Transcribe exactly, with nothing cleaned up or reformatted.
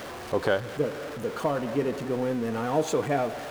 Okay. The, the car to get it to go in. Then I also have